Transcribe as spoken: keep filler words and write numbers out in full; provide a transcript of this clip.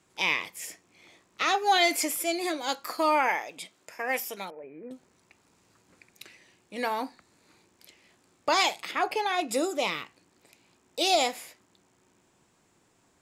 at. I wanted to send him a card personally, you know, but how can I do that if